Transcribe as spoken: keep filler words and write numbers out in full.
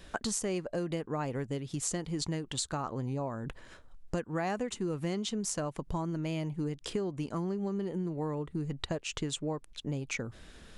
not to save Odette Rider that he sent his note to Scotland Yard, but rather to avenge himself upon the man who had killed the only woman in the world who had touched his warped nature.